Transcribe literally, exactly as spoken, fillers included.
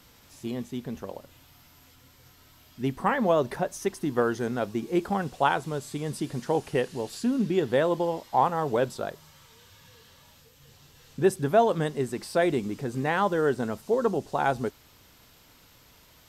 C N C controller. The Primeweld Cut sixty version of the Acorn Plasma C N C control kit will soon be available on our website. This development is exciting because now there is an affordable plasma